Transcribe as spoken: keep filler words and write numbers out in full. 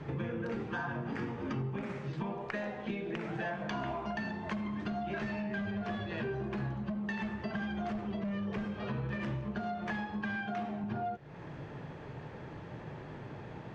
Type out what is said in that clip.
Will the fly when you smoke that kidney down? Yeah, yes.